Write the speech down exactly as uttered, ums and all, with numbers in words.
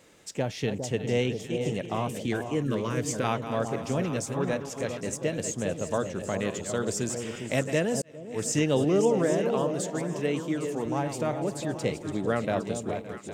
Discussion today, kicking it off here in the livestock market. Joining us for that discussion is Dennis Smith of Archer Financial Services. And Dennis, we're seeing a little red on the screen today here for livestock. What's your take as we round out this week?